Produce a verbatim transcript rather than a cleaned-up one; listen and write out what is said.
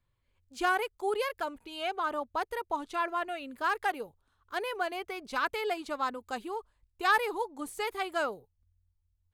જ્યારે કુરિયર કંપનીએ મારો પત્ર પહોંચાડવાનો ઇનકાર કર્યો અને મને તે જાતે લઈ જવાનું કહ્યું ત્યારે હું ગુસ્સે થઈ ગયો.